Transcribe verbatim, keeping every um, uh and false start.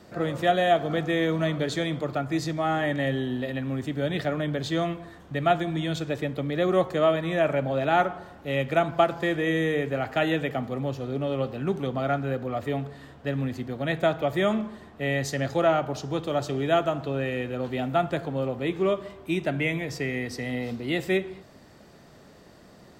Provinciales acomete una inversión importantísima en el, en el municipio de Níjar, una inversión de más de un millón setecientos mil euros que va a venir a remodelar eh, gran parte de, de las calles de Campohermoso, de uno de los del núcleo más grande de población del municipio. Con esta actuación eh, se mejora, por supuesto, la seguridad tanto de, de los viandantes como de los vehículos y también se, se embellece